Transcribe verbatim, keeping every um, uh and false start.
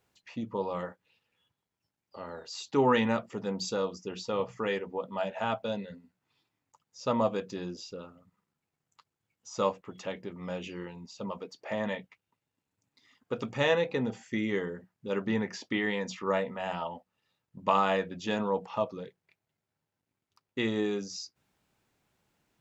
people are are storing up for themselves. They're so afraid of what might happen, and some of it is uh, self-protective measure, and some of it's panic. But the panic and the fear that are being experienced right now by the general public is